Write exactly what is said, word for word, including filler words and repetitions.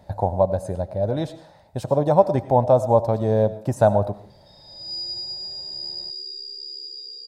hova beszélek erről is. És akkor ugye a hatodik pont az volt, hogy kiszámoltuk